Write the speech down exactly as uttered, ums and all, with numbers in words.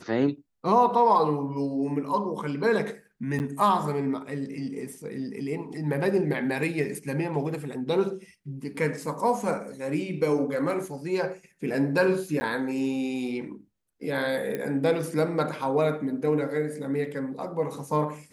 فاهم؟ اه طبعا، و- ومن اقوى، خلي بالك، من اعظم الم... ال... ال... الس- ال... ال- المباني المعماريه الاسلاميه موجوده في الاندلس. دي كانت ثقافه غريبه وجمال فظيع في الاندلس يعني. يعني الاندلس لما تحولت من دوله غير اسلاميه كان من اكبر الخسائر